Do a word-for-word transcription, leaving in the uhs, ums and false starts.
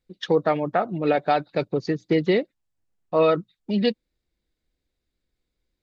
छोटा मोटा मुलाकात का कोशिश कीजिए। और मुझे